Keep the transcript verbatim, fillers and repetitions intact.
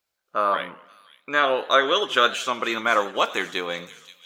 Um, right. Now, I will judge somebody no matter what they're doing.